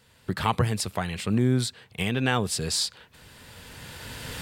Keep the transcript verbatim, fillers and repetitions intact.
For comprehensive financial news and analysis,